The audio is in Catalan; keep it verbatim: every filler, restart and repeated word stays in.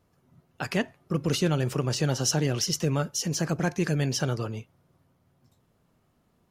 Aquest proporciona la informació necessària al sistema sense que pràcticament se n'adoni.